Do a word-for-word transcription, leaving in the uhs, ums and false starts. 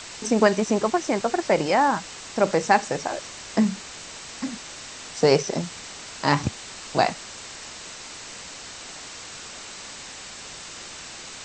cincuenta y cinco por ciento prefería tropezarse, ¿sabes? Sí, sí. Ah, bueno.